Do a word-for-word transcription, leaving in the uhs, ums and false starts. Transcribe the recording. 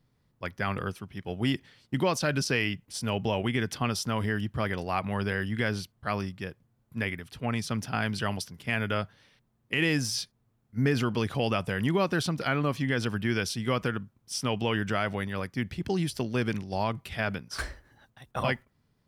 like down to earth for people. We, you go outside to say snow blow. We get a ton of snow here. You probably get a lot more there. You guys probably get negative twenty sometimes. You're almost in Canada. It is miserably cold out there. And you go out there sometimes. I don't know if you guys ever do this. So you go out there to snow blow your driveway and you're like, dude, people used to live in log cabins. I know. Like